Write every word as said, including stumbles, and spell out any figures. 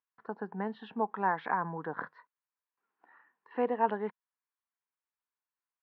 dat het mensensmokkelaars aanmoedigt. De federale